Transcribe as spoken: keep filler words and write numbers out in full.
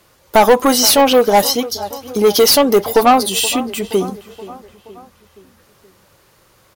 Par opposition géographique, il est question des provinces du sud du pays.